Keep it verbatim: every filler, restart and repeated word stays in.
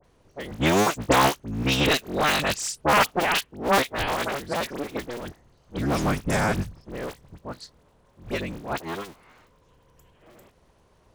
You don't need it, Lannis. Stop that right now. I know exactly what you're doing. You're not my dad. No. What's getting what, Adam?